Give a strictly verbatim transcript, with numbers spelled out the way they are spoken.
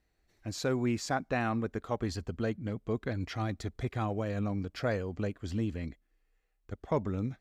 And so we sat down with the copies of the Blake notebook and tried to pick our way along the trail Blake was leaving. The problem